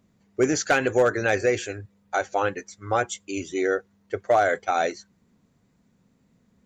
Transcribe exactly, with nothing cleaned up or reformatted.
With this kind of organization, I find it's much easier to prioritize.